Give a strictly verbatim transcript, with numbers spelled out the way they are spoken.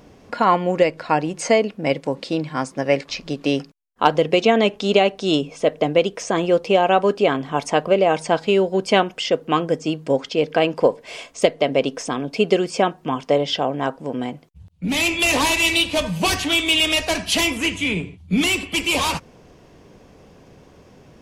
Քամուր է քարից էլ մեր ոգին հանձնվել չգիտի։ Ադրբեջանը կիրակի սեպտեմբերի քսանյոթի առավոտյան հարձակվել է Արցախի ուղղությամբ շփման գծի ողջ երկայնքով։ Սեպտեմբերի քսանութի դրությամբ մարտերը շարունակվում են։ Մենք մեր հայրենիքը ոչ մի միլիմետր չենք զիջի։ Մենք պիտի